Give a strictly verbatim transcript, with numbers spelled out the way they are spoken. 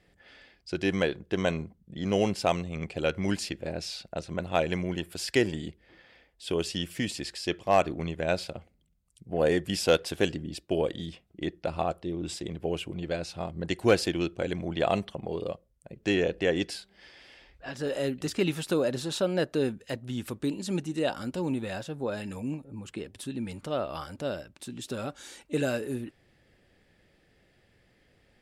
Så det er det, man i nogle sammenhænge kalder et multivers. Altså man har alle mulige forskellige, så at sige, fysisk separate universer, hvor vi så tilfældigvis bor i et, der har det udseende, vores univers har. Men det kunne have set ud på alle mulige andre måder. Det er, det er et. Altså, det skal jeg lige forstå. Er det så sådan, at, at vi i forbindelse med de der andre universer, hvor nogle måske er betydeligt mindre, og andre er betydeligt større, eller... Øh